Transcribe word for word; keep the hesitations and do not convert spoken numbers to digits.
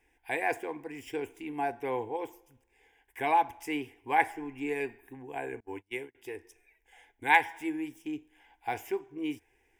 A ja som prišiel s tým a to host, chlapci, vašu dievku alebo dievčec, naštíviť a sukniť